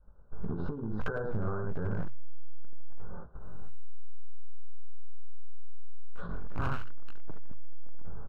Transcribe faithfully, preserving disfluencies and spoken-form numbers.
You see me scratching right there.